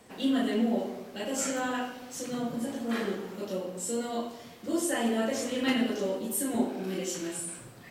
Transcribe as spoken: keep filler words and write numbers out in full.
今でも私はそのコンサートホールのこと、そのごさいの私の夢のことをいつも思い出します。